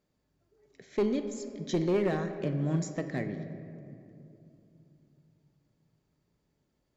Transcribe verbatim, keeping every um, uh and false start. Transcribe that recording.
Philips Gilera en Monster Curry.